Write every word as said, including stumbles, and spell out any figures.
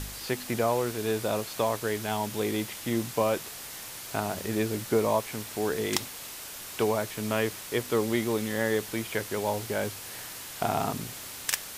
sixty dollars. It is out of stock right now on Blade H Q, but uh, it is a good option for a dual action knife. If they're legal in your area, please check your laws, guys. Um,